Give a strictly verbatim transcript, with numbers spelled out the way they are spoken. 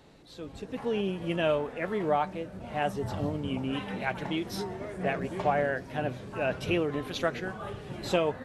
So typically, you know, every rocket has its own unique attributes that require kind of uh, tailored infrastructure. So